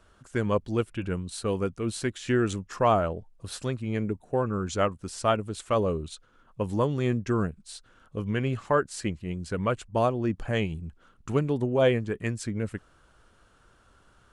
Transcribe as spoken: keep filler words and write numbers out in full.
them uplifted him so that those six years of trial, of slinking into corners out of the sight of his fellows, of lonely endurance, of many heart-sinkings and much bodily pain, dwindled away into insignificance.